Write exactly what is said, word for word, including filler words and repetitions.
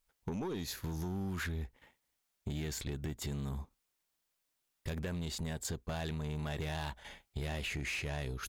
умоюсь в луже, если дотяну. Когда мне снятся пальмы и моря, я ощущаю, что